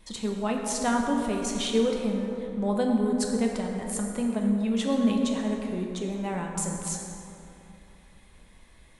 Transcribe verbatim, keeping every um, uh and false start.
Such her white, startled face assured him, more than words could have done, that something of an unusual nature had occurred during their absence.